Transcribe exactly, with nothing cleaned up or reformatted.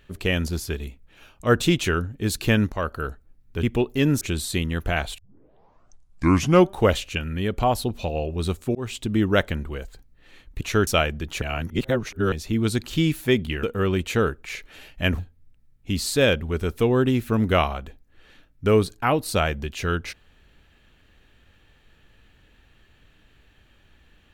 of Kansas City. Our teacher is Ken Parker, the People in Church's senior pastor. There's no question the Apostle Paul was a force to be reckoned with. Churchside the church, he was a key figure of the early church, and he said with authority from God, those outside the church